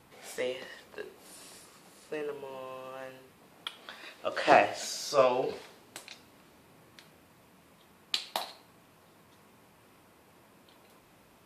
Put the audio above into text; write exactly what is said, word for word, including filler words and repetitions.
See the cinnamon. Okay, so